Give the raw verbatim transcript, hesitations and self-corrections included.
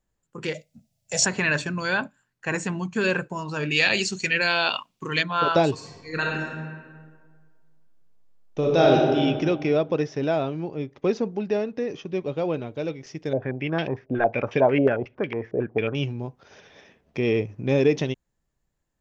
porque esa generación nueva carece mucho de responsabilidad y eso genera problemas Total. sociales grandes. Total, y creo que va por ese lado. A mí mu- eh, por eso últimamente yo tengo acá, bueno, acá lo que existe en Argentina es la tercera vía, ¿viste? Que es el peronismo, que ni de derecha ni...